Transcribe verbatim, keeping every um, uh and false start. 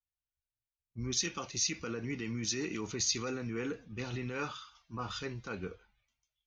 Le musée participe à la Nuit des musées et au festival annuel Berliner Märchentage.